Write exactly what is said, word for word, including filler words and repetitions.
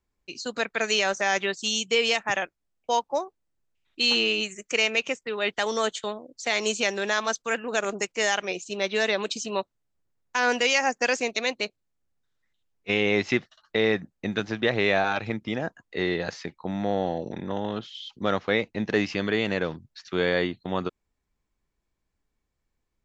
Sí, súper perdida, o sea, yo sí de viajar poco y créeme que estoy vuelta a un ocho, o sea, iniciando nada más por el lugar donde quedarme, sí me ayudaría muchísimo. ¿A dónde viajaste recientemente? Eh, sí, eh, entonces viajé a Argentina eh, hace como unos, bueno, fue entre diciembre y enero. Estuve ahí como